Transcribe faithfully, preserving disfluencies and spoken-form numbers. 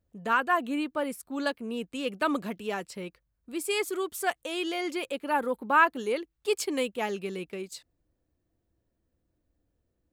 दादागिरी पर स्कूलक नीति एकदम घटिया छैक, विशेष रूपसँ एहि लेल जे एकरा रोकबाक लेल किछु नहि कयल गेलैक अछि।